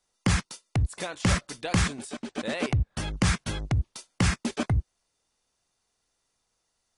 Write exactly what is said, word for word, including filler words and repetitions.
It's Contract Productions. Hey.